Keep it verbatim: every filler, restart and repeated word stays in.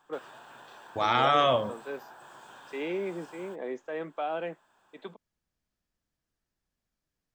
Wow. Entonces, sí, sí, sí, ahí está bien padre. ¿Y tú